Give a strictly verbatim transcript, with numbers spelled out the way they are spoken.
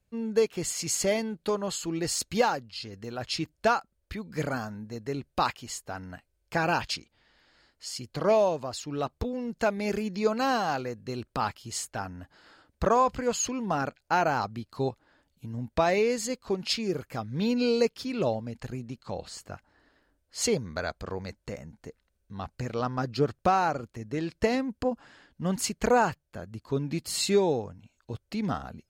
onde che si sentono sulle spiagge della città più grande del Pakistan, Karachi. Si trova sulla punta meridionale del Pakistan, proprio sul Mar Arabico, in un paese con circa mille chilometri di costa. Sembra promettente, ma per la maggior parte del tempo non si tratta di condizioni ottimali